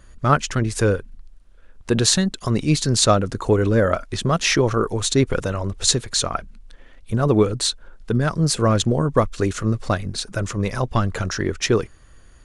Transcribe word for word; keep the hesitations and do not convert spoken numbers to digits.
March twenty-third. The descent on the eastern side of the Cordillera is much shorter or steeper than on the Pacific side. In other words, the mountains rise more abruptly from the plains than from the alpine country of Chile.